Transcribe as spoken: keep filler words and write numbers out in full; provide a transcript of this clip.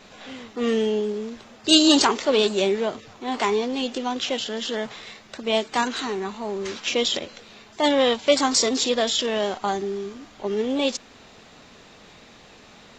嗯，印印象特别炎热，因为感觉那个地方确实是特别干旱，然后缺水。但是非常神奇的是，嗯，我们那。